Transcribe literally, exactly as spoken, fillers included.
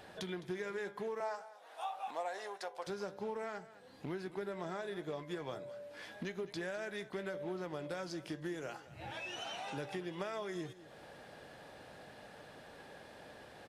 Tulimpigia wewe kura, mara hii utapoteza kura, mwezi kwenda mahali. Nikamwambia bwana, niko tayari kwenda kuuza mandazi Kibera, lakini Maui